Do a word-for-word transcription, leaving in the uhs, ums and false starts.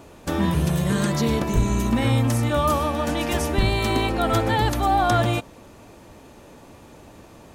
Miraggi e dimensioni che spingono te fuori.